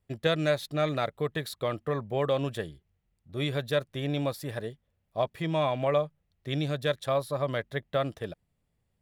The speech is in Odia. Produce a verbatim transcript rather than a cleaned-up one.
ଇଣ୍ଟରନ୍ୟାସନାଲ୍ ନାର୍କୋଟିକ୍ସ କଣ୍ଟ୍ରୋଲ୍ ବୋର୍ଡ ଅନୁଯାୟୀ, ଦୁଇହଜାର ତିନି ମସିହାରେ ଅଫିମ ଅମଳ ତିନିହଜାର ଛଅଶହ ମେଟ୍ରିକ୍ ଟନ୍ ଥିଲା ।